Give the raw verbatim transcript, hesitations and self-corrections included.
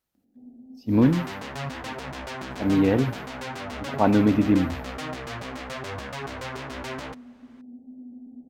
Simoun, parmi elles, on croit nommer des démons.